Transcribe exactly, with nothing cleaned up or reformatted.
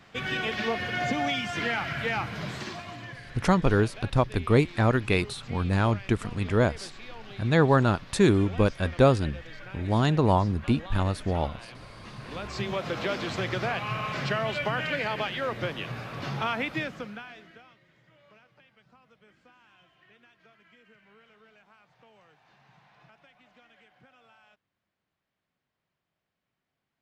Making it look too easy. Yeah, yeah. The trumpeters atop the great outer gates were now differently dressed, and there were not two, but a dozen, lined along the deep palace walls. Let's see what the judges think of that. Charles Barkley, how about your opinion? Uh, he did some nice jumps, but I think because of his size, they're not going to give him really, really high scores. I think he's going to get penalized.